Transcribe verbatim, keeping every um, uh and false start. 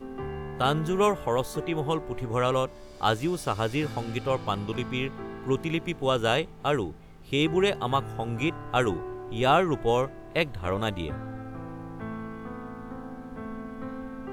তাঞ্জোৰৰ সৰস্বতী মহল পুথিভঁৰালত আজিও চাহাজীৰ সংগীতৰ পাণ্ডুলিপিৰ প্ৰতিলিপি পোৱা যায় আৰু সেইবোৰে আমাক সংগীত আৰু ইয়াৰ ৰূপৰ এক ধাৰণা দিয়ে।